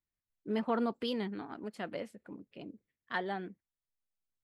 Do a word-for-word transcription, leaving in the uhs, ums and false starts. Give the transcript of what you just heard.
mejor no opines, ¿no? Muchas veces como que hablan